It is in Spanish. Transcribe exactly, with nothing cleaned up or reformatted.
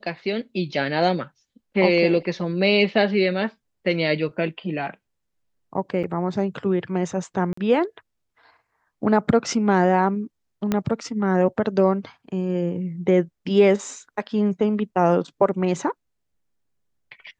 ocasión y ya nada más. Ok, Que lo que son mesas y demás, tenía yo que alquilar. ok, vamos a incluir mesas también. Una aproximada, un aproximado, perdón, eh, de diez a quince invitados por mesa.